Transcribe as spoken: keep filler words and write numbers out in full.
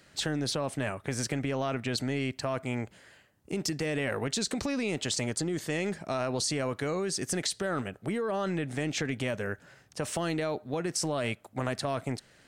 turn this off now, because it's going to be a lot of just me talking into dead air, which is completely interesting. It's a new thing. Uh, we'll see how it goes. It's an experiment. We are on an adventure together to find out what it's like when I talk into